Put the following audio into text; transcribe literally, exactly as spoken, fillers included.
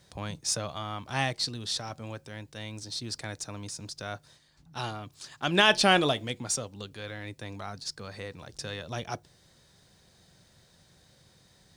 point. So um, I actually was shopping with her and things, and she was kind of telling me some stuff. Um, I'm not trying to like make myself look good or anything, but I'll just go ahead and like tell you, like I.